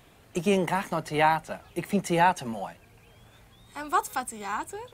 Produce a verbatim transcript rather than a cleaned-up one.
Ik ging graag naar theater. Ik vind theater mooi. En wat voor theater?